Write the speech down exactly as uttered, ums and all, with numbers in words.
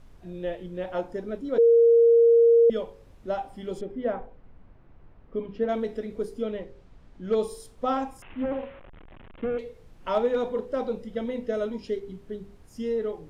in, in alternativa la filosofia comincerà a mettere in questione lo spazio che aveva portato anticamente alla luce il pensiero